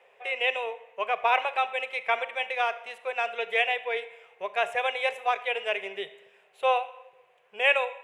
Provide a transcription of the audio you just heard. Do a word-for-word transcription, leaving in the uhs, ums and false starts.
నేను ఒక ఫార్మా కంపెనీకి కమిట్మెంట్గా తీసుకొని అందులో జాయిన్ అయిపోయి ఒక సెవెన్ ఇయర్స్ వర్క్ చేయడం జరిగింది. సో నేను